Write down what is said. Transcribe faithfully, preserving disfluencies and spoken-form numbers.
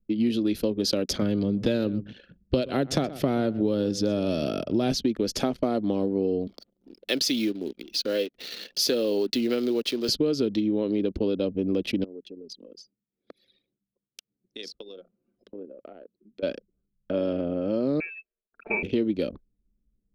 we usually focus our time on them. But our top five was, uh, last week was top five Marvel M C U movies, right? So do you remember what your list was, or do you want me to pull it up and let you know what your list was? Yeah, pull it up. Pull it up. All right, bet. Uh, here we go.